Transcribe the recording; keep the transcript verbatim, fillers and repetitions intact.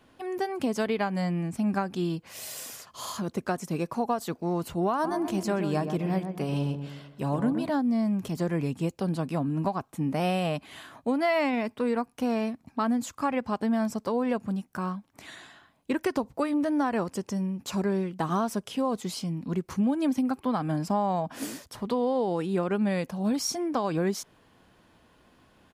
힘든 계절이라는 생각이 아, 여태까지 되게 커가지고 좋아하는 아, 계절 이야기를 할 때 여름이라는 계절을 얘기했던 적이 없는 것 같은데 오늘 또 이렇게 많은 축하를 받으면서 떠올려 보니까 이렇게 덥고 힘든 날에 어쨌든 저를 낳아서 키워주신 우리 부모님 생각도 나면서 저도 이 여름을 더 훨씬 더 열심히